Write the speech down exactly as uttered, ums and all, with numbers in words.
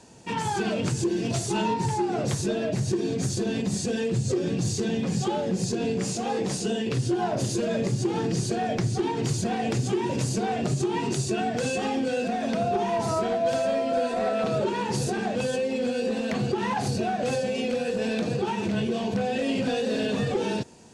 Sing, sing, sing, sing, sing, sing, sing, sing, sing, sing, sing, sing, sing, sing, sing, sing, sing, sing, sing, sing, sing,